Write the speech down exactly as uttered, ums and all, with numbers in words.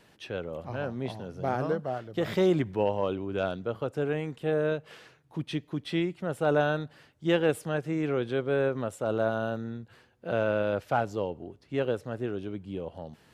چرا نه میشناسن بله بله که بله. خیلی باحال بودن به خاطر اینکه کوچیک کوچیک مثلا یه قسمتی راجع به مثلا فضا بود، یه قسمتی راجع به گیاهان.